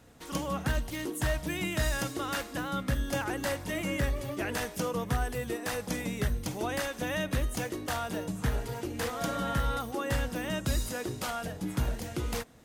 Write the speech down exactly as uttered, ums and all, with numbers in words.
روحك انت بيه ما تنام الا على ديه، يعني ترضى للأذية ويا غيبتك طالت، ويا غيبتك طالت.